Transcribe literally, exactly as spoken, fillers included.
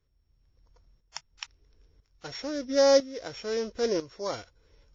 Asɔre biara yi asɔre mpanimfo a